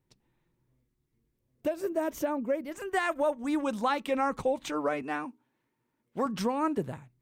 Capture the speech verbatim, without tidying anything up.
Doesn't that sound great? Isn't that what we would like in our culture right now? We're drawn to that.